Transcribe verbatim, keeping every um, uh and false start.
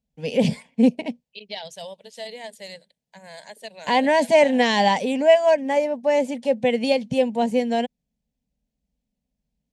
Mire. Y ya, o sea, vos preferirías hacer, ajá, hacer nada. A no hacer nada. Y luego nadie me puede decir que perdí el tiempo haciendo nada.